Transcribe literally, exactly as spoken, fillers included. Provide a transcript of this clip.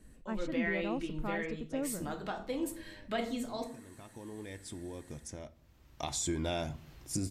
I shouldn't be at all being very like over. smug about things, but he's also